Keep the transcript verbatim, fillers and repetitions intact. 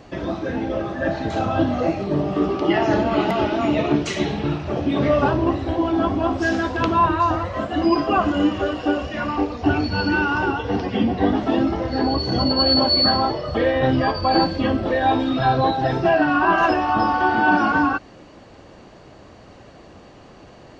No imaginaba que ella para siempre a mi lado se quedara.